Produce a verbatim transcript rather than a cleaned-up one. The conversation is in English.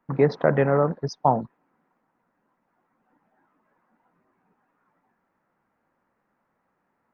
gestadenoside is found.